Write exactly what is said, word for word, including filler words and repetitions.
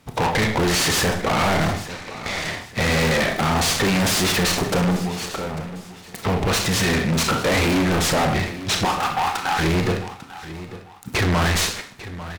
qualquer coisa se separa, é, as crianças estão escutando música, como eu posso dizer, música terrível, sabe? Os malandros da vida. Que mais? Que mais?